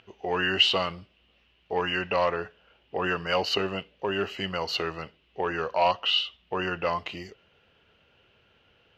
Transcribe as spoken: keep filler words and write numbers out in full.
or your son, or your daughter, or your male servant, or your female servant, or your ox, or your donkey,